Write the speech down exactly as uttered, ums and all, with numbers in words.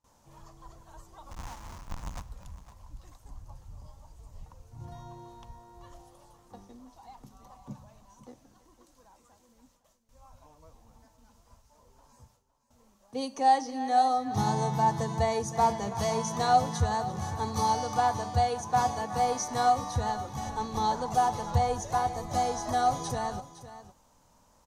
Because you know I'm all about the bass, about the bass, no trouble. I'm all about the bass, about the bass, no trouble. I'm all about the bass, about the bass, no trouble.